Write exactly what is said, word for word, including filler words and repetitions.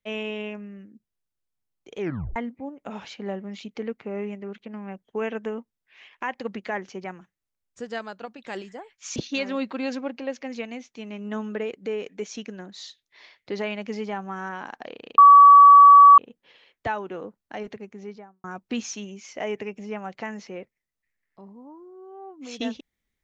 Em, el álbum, oh, el álbum sí te lo quedo viendo porque no me acuerdo. Ah, Tropical se llama. ¿Se llama Tropicalilla? Sí, es muy curioso porque las canciones tienen nombre de, de signos. Entonces hay una que se llama eh, Tauro, hay otra que se llama Piscis, hay otra que se llama Cáncer. Oh, mira. Sí,